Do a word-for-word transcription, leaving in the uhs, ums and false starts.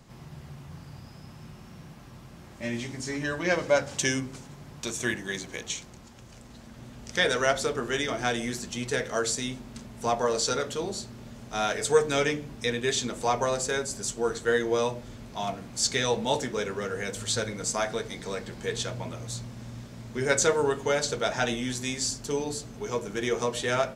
And as you can see here, we have about two to three degrees of pitch. Okay, that wraps up our video on how to use the G-Tech R C fly barless setup tools. Uh, it's worth noting, in addition to fly barless heads, this works very well on scale multi-bladed rotor heads for setting the cyclic and collective pitch up on those. We've had several requests about how to use these tools. We hope the video helps you out.